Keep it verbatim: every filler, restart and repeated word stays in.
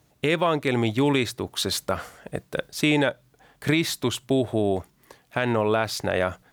evankeliumin julistuksesta, että siinä Kristus puhuu, hän on läsnä ja